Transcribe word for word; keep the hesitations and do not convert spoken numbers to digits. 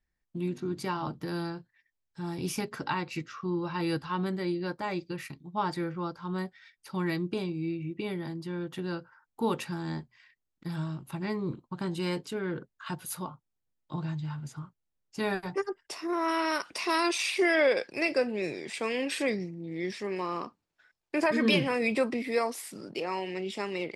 女主角的呃一些可爱之处，还有他们的一个带一个神话，就是说他们从人变鱼，鱼变人，就是这个过程，嗯、呃，反正我感觉就是还不错，我感觉还不错，就是她她是那个女生是鱼是吗？那她是变嗯。成鱼就必须要死掉吗？就像美